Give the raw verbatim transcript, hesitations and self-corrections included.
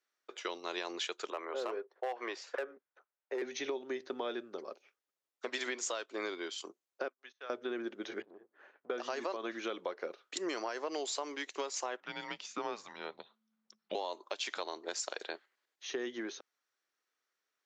atıyor onlar yanlış hatırlamıyorsam. Evet. Oh mis. Hem evcil olma ihtimalin de var. Biri beni sahiplenir diyorsun. Hem bir sahiplenebilir biri beni. Belki hayvan, bana güzel bakar. Bilmiyorum, hayvan olsam büyük ihtimal sahiplenilmek istemezdim yani. Doğal, açık alan vesaire. Şey gibi